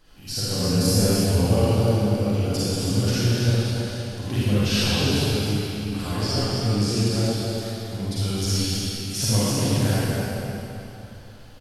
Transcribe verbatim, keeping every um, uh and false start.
Ich sag mal, im letzten Jahr die Vorbereitung, wenn man die ganze Zeit drüber gespielt hat, wirklich mal geschaut, die Kreise aktualisiert hat und äh, sich, ich sag mal, wirklich